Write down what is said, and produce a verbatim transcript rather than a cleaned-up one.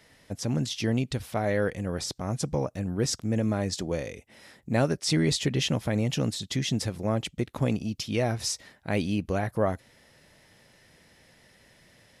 at someone's journey to FIRE in a responsible and risk-minimized way. Now that serious traditional financial institutions have launched Bitcoin E T Fs, that is. BlackRock,